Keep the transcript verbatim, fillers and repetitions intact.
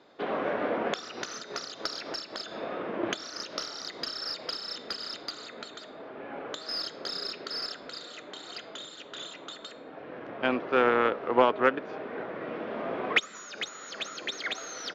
And uh, about rabbits?